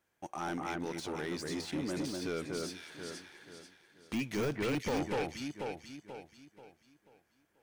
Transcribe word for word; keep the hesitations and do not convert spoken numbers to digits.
I'm able to raise these humans to be good people.